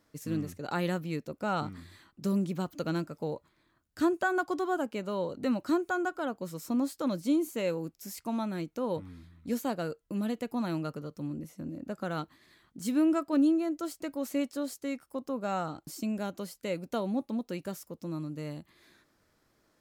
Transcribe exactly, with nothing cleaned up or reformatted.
するんですけど、うん、I love you とか、うん、Don't give up とかなんかこう簡単な言葉だけどでも簡単だからこそその人の人生を映し込まないと、うん、良さが生まれてこない音楽だと思うんですよね。だから自分がこう人間としてこう成長していくことがシンガーとして歌をもっともっと生かすことなので